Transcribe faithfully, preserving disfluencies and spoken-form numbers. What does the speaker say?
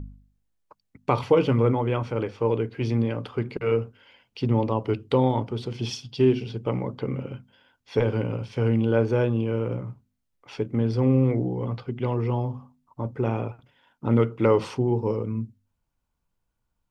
Parfois, j'aime vraiment bien faire l'effort de cuisiner un truc, heu, qui demande un peu de temps, un peu sophistiqué, je sais pas moi, comme, heu, faire, heu, faire une lasagne, heu, faite maison ou un truc dans le genre. Un plat un autre plat au four, hem